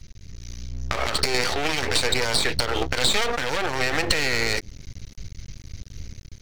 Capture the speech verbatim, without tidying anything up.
A partir de junio empezaría cierta recuperación, pero bueno, obviamente